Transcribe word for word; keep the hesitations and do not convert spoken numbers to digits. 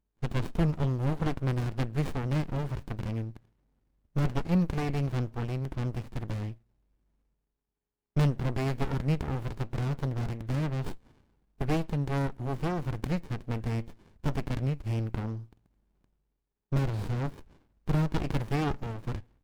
Het was toen onmogelijk me naar de Buffonnais over te brengen, maar de inkleding van Pauline kwam dichterbij. Men probeerde er niet over te praten waar ik bij was, wetende hoeveel verdriet het me deed dat ik er niet heen kon. Maar zelf praatte ik er veel over